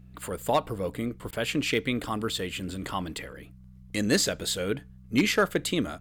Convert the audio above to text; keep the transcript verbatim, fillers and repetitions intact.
for thought-provoking, profession-shaping conversations and commentary. In this episode, Nishar Fatima